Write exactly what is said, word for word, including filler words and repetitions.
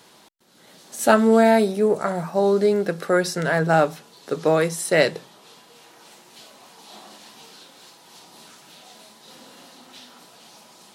"Somewhere you are holding the person I love," the voice said.